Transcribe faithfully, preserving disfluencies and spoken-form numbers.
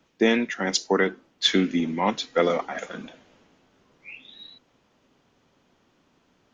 then transported to the Montebello island.